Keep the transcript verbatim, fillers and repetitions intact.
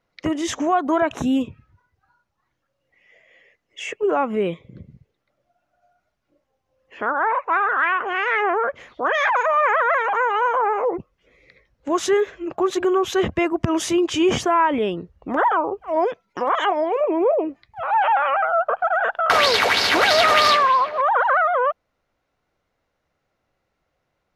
Tem um disco voador aqui. Deixa eu ir lá ver. Você conseguiu não ser pego pelo cientista alien.